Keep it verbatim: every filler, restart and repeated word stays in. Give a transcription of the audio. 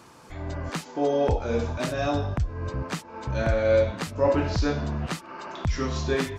For uh, N L, uh, Robinson, Trusty,